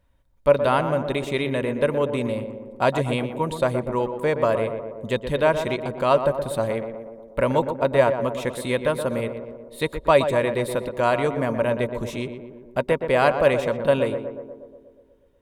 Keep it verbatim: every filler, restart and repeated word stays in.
ਪ੍ਰਧਾਨ ਮੰਤਰੀ ਸ਼੍ਰੀ ਨਰਿੰਦਰ ਮੋਦੀ ਨੇ ਅੱਜ ਹੇਮਕੁੰਟ ਸਾਹਿਬ ਰੋਪਵੇਅ ਬਾਰੇ ਜਥੇਦਾਰ ਸ਼੍ਰੀ ਅਕਾਲ ਤਖ਼ਤ ਸਾਹਿਬ, ਪ੍ਰਮੁੱਖ ਅਧਿਆਤਮਕ ਸ਼ਖ਼ਸੀਅਤਾਂ ਸਮੇਤ ਸਿੱਖ ਭਾਈਚਾਰੇ ਦੇ ਸਤਿਕਾਰਯੋਗ ਮੈਂਬਰਾਂ ਦੇ ਖੁਸ਼ੀ ਅਤੇ ਪਿਆਰ ਭਰੇ ਸ਼ਬਦਾਂ ਲਈ